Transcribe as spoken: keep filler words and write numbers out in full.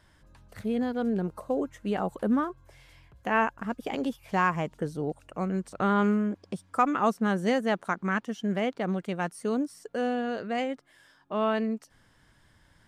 Trainerin, einem Coach, wie auch immer. Da habe ich eigentlich Klarheit gesucht. Und ähm, ich komme aus einer sehr, sehr pragmatischen Welt, der Motivationswelt. Äh, und